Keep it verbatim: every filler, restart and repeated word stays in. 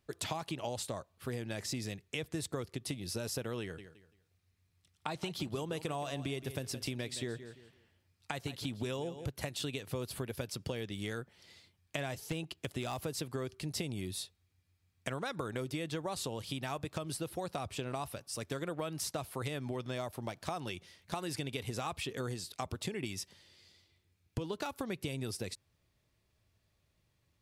talking all-star for him next season if this growth continues. As I said earlier, I think he will make an all-N B A defensive team next year. I think he will potentially get votes for Defensive Player of the Year. And I think if the offensive growth continues, and remember, no D'Angelo Russell, he now becomes the fourth option in offense. Like, they're going to run stuff for him more than they are for Mike Conley. Conley's going to get his option or his opportunities. But look out for McDaniels next.